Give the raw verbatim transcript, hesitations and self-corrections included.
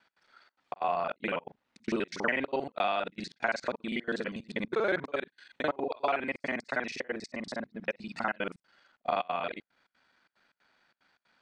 uh, you know, Julius Randle, uh, these past couple of years. I mean, he's been good, but, you know, a lot of Knicks fans kind of share the same sentiment that he kind of, uh,